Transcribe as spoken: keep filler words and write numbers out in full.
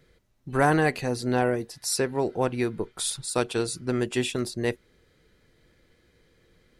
Branagh has narrated several audiobooks, such as "The Magician's Nephew".